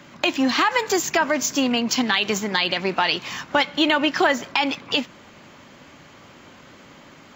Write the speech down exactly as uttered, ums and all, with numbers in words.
If you haven't discovered steaming, tonight is the night, everybody. But, you know, because, and if